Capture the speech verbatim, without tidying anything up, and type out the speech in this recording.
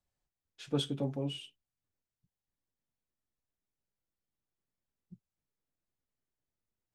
Je sais pas ce que t'en penses.